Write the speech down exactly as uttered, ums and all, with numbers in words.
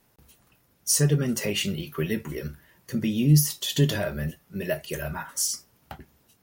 Sedimentation equilibrium can be used to determine molecular mass.